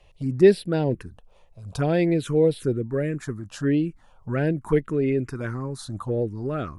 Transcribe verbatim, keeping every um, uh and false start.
He dismounted, and tying his horse to the branch of a tree, ran quickly into the house and called aloud,